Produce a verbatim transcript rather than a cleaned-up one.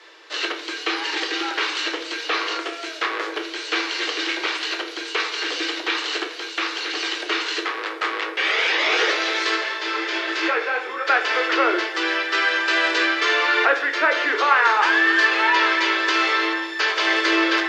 As we take you higher.